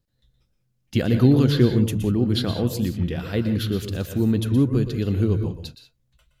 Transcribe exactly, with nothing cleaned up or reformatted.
Die allegorische und typologische Auslegung der Heiligen Schrift erfuhr mit Rupert ihren Höhepunkt.